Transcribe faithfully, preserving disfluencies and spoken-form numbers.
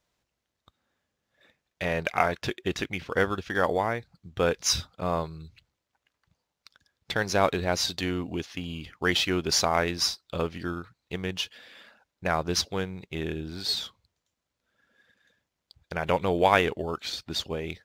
And I took it took me forever to figure out why, but um, turns out it has to do with the ratio, the size of your image. Now this one is, and I don't know why it works this way,